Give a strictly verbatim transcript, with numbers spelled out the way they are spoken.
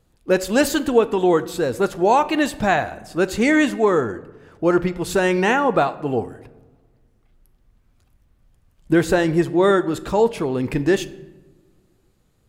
Let's listen to what the Lord says. Let's walk in His paths. Let's hear His word. What are people saying now about the Lord? They're saying His word was cultural and conditional.